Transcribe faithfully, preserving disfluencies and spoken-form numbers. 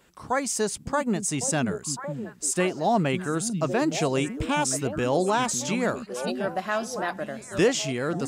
crisis pregnancy centers. State lawmakers eventually passed the bill last year. The Speaker of the House, Matt Ritter. This year, the